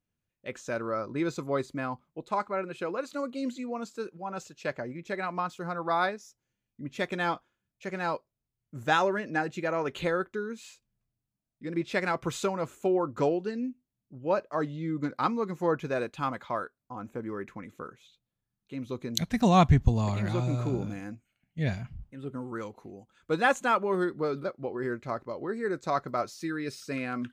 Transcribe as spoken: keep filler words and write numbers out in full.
et cetera. Leave us a voicemail. We'll talk about it in the show. Let us know what games you want us to want us to check out. You can be checking out Monster Hunter Rise. You can be checking out checking out Valorant now that you got all the characters. You're going to be checking out Persona four Golden. What are you going to... I'm looking forward to that Atomic Heart on February twenty-first. Game's looking... I think a lot of people are. Game's looking uh, cool, man. Yeah. Game's looking real cool. But that's not what we're, what we're here to talk about. We're here to talk about Serious Sam